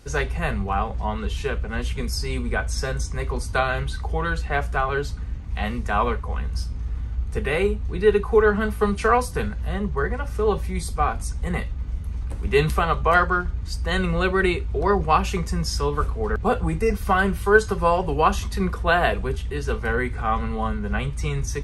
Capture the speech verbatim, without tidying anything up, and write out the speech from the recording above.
as I can while on the ship. And as you can see, we got cents, nickels, dimes, quarters, half dollars, and dollar coins. Today, we did a quarter hunt from Charleston, and we're gonna fill a few spots in it. We didn't find a Barber, Standing Liberty, or Washington silver quarter, but we did find, first of all, the Washington clad, which is a very common one, the nineteen sixty